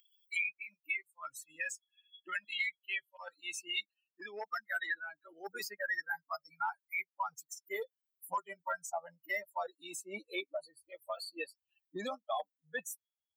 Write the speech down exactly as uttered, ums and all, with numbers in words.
eighteen K for C S, twenty-eight K for E C E. இது open category rank. OBC category rank பாத்தீங்கன்னா eight point six K, fourteen point seven K for E C E, eight point six K for C S. இதுவும் top bits